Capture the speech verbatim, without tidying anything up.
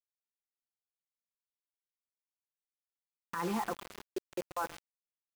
عليها او